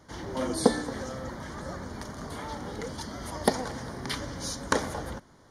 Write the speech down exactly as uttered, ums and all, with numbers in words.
Once.